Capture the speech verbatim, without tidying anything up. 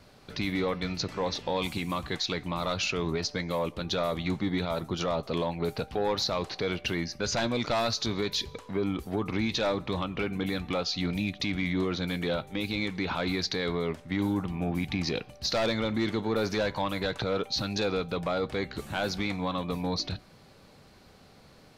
T V audience across all key markets like Maharashtra, West Bengal, Punjab, U P, Bihar, Gujarat, along with four South territories. The simulcast, which will would reach out to one hundred million plus unique T V viewers in India, making it the highest ever viewed movie teaser. Starring Ranbir Kapoor as the iconic actor, Sanjay Dutt, the biopic has been one of the most